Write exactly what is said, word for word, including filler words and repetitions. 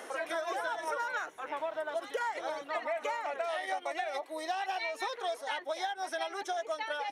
¿Por qué? Por favor, de la ¿Por qué? ¿Por qué? Ellos nos deben cuidar a nosotros, apoyarnos en la lucha de contra...